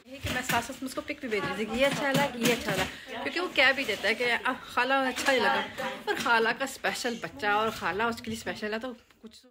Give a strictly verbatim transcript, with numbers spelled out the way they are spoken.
ये कि मैं साथ साथ मुझको पिक भी भेज रही थी कि ये अच्छा लगा कि ये अच्छा लगा, क्योंकि वो कह भी देता है कि अब खाला अच्छा ही लगा, पर खाला का स्पेशल बच्चा और खाला उसके लिए स्पेशल है तो कुछ